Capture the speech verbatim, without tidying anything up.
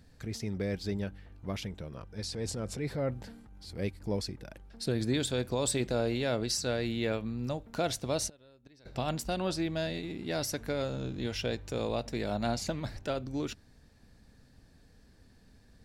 Kristīna Bērziņa Vašingtonā. Es sveicināts, Rihard. Sveiki, klausītāji. Sveiks, Dievs, sveiki, klausītāji. Jā, visai nu, karsta vasara drīzāk pārnestā nozīmē, jāsaka, jo šeit Latvijā neesam tādu gluži